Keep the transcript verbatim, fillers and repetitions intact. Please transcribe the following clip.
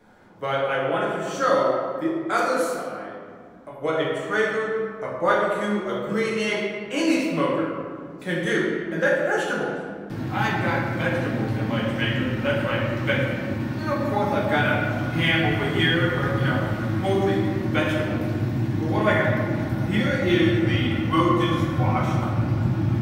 But I wanted to show the other side of what a Traeger, a barbecue, a green egg, any smoker can do, and that's vegetables. I've got vegetables in my Traeger, that's my vegetables. You know, of course, I've got a ham over here, or, you know, mostly vegetables. But what do I got? Here is the roasted squash.